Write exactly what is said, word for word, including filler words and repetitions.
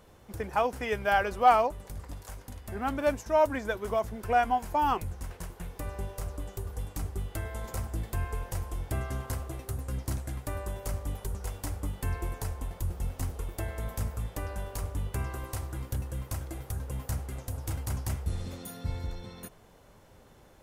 Something healthy in there as well. Remember them strawberries that we got from Claremont Farm?